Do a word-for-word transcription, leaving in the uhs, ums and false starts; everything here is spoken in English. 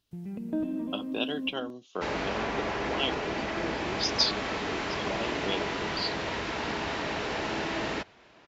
A better term for American flyers is flying wings.